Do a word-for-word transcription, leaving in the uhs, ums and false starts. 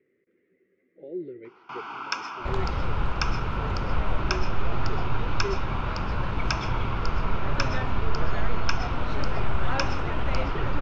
All lyrics written by